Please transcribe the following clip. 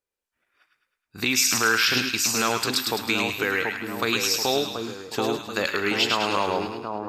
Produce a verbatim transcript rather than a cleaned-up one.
This version is noted for being very faithful to the original novel.